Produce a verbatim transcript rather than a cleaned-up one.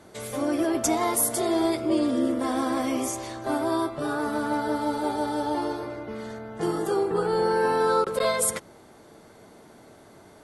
For your destiny lies above, though the world is